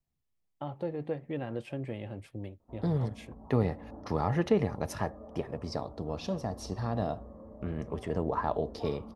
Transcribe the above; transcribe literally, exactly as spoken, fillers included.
啊，对对对，越南的春卷也很出名，也很好嗯，吃。对，主要是这两个菜点的比较多，剩下其他的，嗯，我觉得我还 OK。